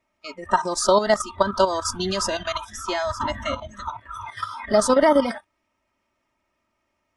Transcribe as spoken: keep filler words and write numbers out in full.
eh, de estas dos obras y cuántos niños se ven beneficiados en este, en este contexto. Las obras de la